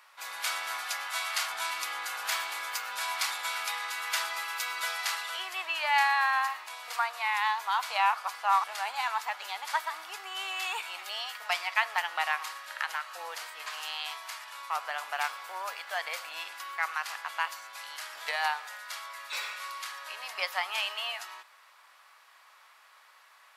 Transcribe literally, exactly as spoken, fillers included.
Ini dia rumahnya. Maaf ya, kosong. Rumahnya emang settingannya kosong gini. Ini kebanyakan barang-barang anakku di sini. Kalau barang-barangku itu ada di kamar atas di gudang. Ini biasanya ini